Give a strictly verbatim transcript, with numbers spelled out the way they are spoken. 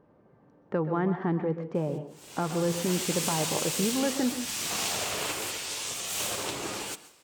The one hundredth day of listening to the Bible. If you've listened